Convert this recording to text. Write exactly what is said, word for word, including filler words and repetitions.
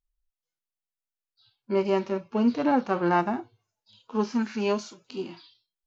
Mediante el puente La Tablada cruza el río Suquía.